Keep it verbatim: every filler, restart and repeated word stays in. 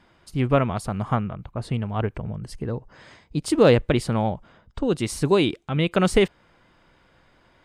スティーブ・バルマーさんの判断とかそういうのもあると思うんですけど、一部はやっぱりその、当時すごいアメリカの政府